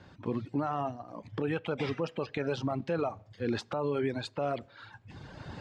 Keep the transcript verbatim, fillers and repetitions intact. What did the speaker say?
por un proyecto de presupuestos que desmantela el estado de bienestar